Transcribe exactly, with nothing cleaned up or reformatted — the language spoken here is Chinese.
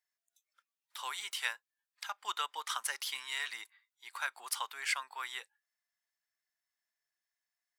头一天，他不得不躺在田野里一块谷草堆上过夜。